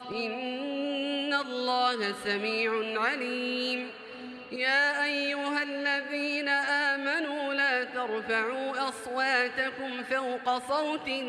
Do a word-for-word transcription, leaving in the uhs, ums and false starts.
إن الله سميع عليم. يا أيها الذين آمنوا لا ترفعوا أصواتكم فوق صوت